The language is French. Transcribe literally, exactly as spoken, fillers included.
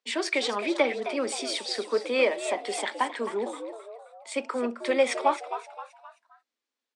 Une chose que j'ai envie d'ajouter aussi sur ce côté, heu, ça te sert pas toujours, c'est qu'on te laisse croire